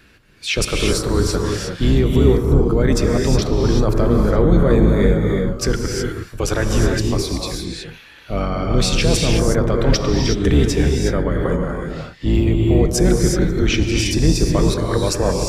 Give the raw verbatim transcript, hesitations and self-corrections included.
сейчас, который строится. И вы вот, ну, говорите о том, что во времена Второй мировой войны церковь возродилась, по сути. Но сейчас нам говорят о том, что идет Третья мировая война. И по церкви в предыдущие десятилетия, по Русской Православной